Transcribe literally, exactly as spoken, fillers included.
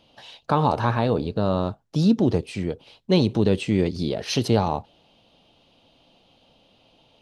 刚好他还有一个第一部的剧，那一部的剧也是叫